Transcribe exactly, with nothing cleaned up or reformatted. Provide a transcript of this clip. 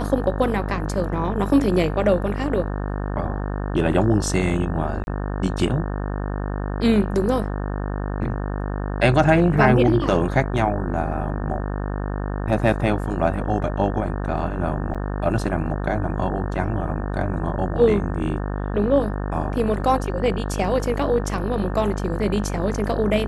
không có quân nào cản trở nó, nó không thể nhảy qua đầu con khác được. Ờ, vậy là giống quân xe nhưng mà đi chéo. Ừ, đúng rồi. Ừ. Em có thấy Và hai miễn quân là tượng khác nhau là một theo theo theo phân loại theo ô ô của bàn cờ, hay là một ở nó sẽ nằm một cái nằm ở ô trắng và một cái nằm ở ô màu Ừ, đen thì đúng rồi. ờ, Thì một con chỉ có thể đi chéo ở trên các ô trắng và một con thì chỉ có thể đi chéo ở trên các ô đen.